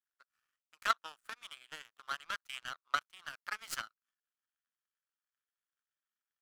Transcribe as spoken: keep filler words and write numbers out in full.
In campo femminile domani mattina Martina Trevisan.